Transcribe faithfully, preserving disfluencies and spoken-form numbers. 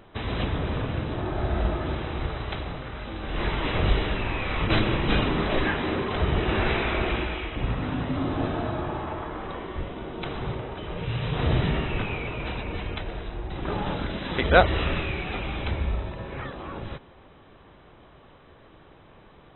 Picked up.